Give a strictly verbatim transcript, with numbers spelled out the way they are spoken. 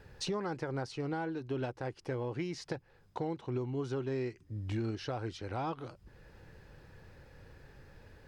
L'action internationale de l'attaque terroriste contre le mausolée de Shah Gérard